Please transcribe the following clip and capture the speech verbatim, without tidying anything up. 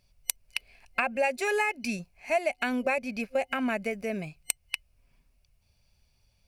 Abladzo la ɖi hele aŋgbaɖiɖi ƒe amadede me.